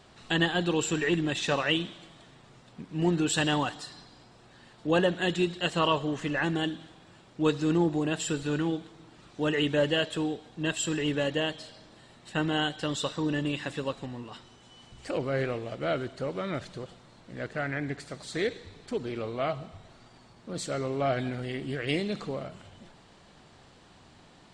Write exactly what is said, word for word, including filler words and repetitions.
أنا أدرس العلم الشرعي منذ سنوات ولم أجد أثره في العمل، والذنوب نفس الذنوب والعبادات نفس العبادات، فما تنصحونني حفظكم الله؟ توبة إلى الله، باب التوبة مفتوح. إذا كان عندك تقصير توب إلى الله واسأل الله أنه يعينك